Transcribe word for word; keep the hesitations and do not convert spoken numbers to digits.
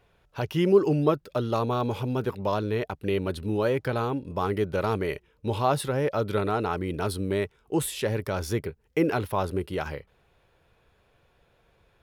حکیم الامت علامہ محمد اقبال نے اپنے مجموعۂ کلام بانگِ درا میں محاصرۂ ادرنہ نامی نظم میں اس شہر کا ذکر ان الفاظ میں کیا ہے